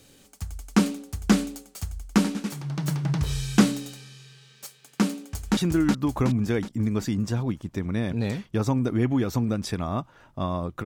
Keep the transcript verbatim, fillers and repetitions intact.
신들도 그런 문제가 있는 것을 인지하고 있기 때문에 네. 여성 외부 여성 단체나 어,